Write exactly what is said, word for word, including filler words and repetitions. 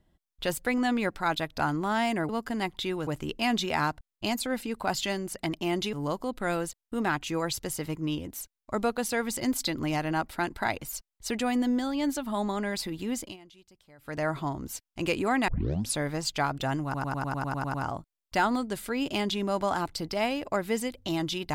Just bring them your project online or we'll connect you with the Angie app, answer a few questions, and Angie local pros who match your specific needs. Or book a service instantly at an upfront price. So join the millions of homeowners who use Angie to care for their homes and get your next service job done well. Download the free Angie mobile app today or visit Angie dot com.